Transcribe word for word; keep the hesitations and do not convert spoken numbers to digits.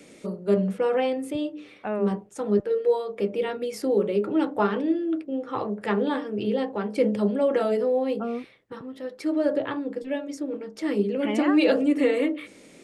ở gần Florence ý, Ừ. mà xong rồi tôi mua cái tiramisu ở đấy, cũng là quán họ gắn là ý là quán truyền thống lâu đời thôi, Ừ. và không cho chưa bao giờ tôi ăn một cái tiramisu mà nó chảy luôn Thế á? trong miệng như thế.